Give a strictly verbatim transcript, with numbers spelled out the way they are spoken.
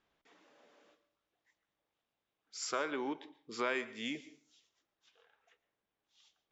салют зайди